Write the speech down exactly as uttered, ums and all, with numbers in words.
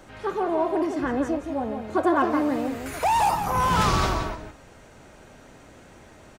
ถ้าเขารู้ว่าคุณทัชชาไม่ใช่คนเขาจะรับได้ไหม